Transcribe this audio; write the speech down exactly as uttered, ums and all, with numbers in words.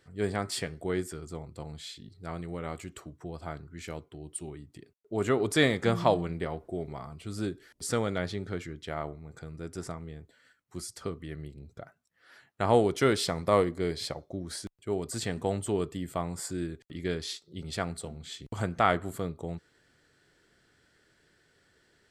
有点像潜规则这种东西，然后你为了要去突破它，你必须要多做一点。我觉得我之前也跟浩文聊过嘛、嗯、就是身为男性科学家，我们可能在这上面不是特别敏感。然后我就想到一个小故事，就我之前工作的地方是一个影像中心，很大一部分工